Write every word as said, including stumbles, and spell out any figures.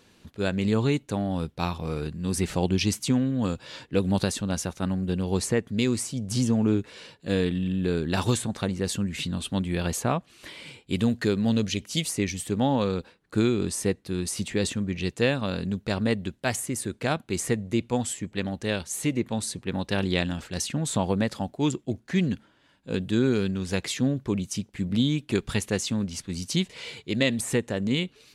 On peut améliorer tant par euh, nos efforts de gestion, euh, l'augmentation d'un certain nombre de nos recettes, mais aussi, disons-le, euh, le, la recentralisation du financement du R S A. Et donc, euh, mon objectif, c'est justement euh, que cette situation budgétaire euh, nous permette de passer ce cap et cette dépense supplémentaire, ces dépenses supplémentaires liées à l'inflation, sans remettre en cause aucune de nos actions, politiques publiques, prestations, dispositifs. Et même cette année,